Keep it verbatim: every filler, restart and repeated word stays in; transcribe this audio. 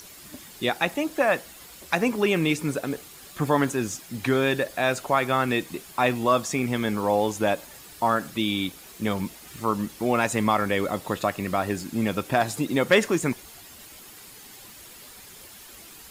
Yeah, I think that I think Liam Neeson's I mean, performance is good as Qui-Gon. It, I love seeing him in roles that aren't the, you know, for when I say modern day, of course, talking about his, you know, the past, you know, basically since